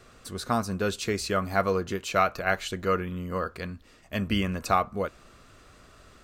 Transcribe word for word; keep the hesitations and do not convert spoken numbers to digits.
Wisconsin, does Chase Young have a legit shot to actually go to New York and, and be in the top, what,